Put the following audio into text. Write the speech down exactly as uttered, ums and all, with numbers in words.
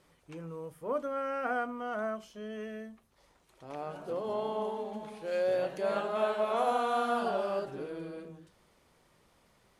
il nous faudra marcher. Partons, chers camarades,